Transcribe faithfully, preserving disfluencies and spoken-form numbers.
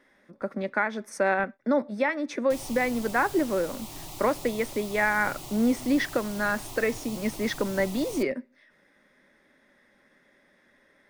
Как мне кажется, ну, я ничего из себя не выдавливаю, просто если я не слишком на стрессе, не слишком на бизи,